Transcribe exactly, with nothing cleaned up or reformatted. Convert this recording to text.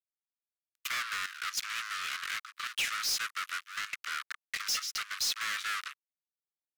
Famine is mainly an agricultural suburb of Magdeburg, consisting of small herding.